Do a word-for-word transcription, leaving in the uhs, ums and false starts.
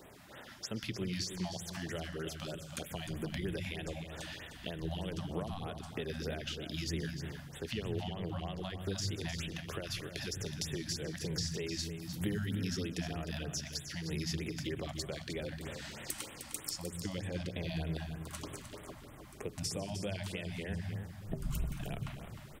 Some people use small screwdrivers, but I find the bigger the handle and the longer the rod, it is actually easier. So if you have a long rod like this, you can actually depress your piston too, so everything stays very easily down, and it's extremely easy to get the gearbox back together. So let's go ahead and put this all back in here. Now,